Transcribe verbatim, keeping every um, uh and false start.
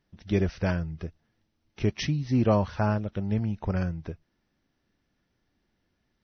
گرفتند که چیزی را خلق نمی کنند.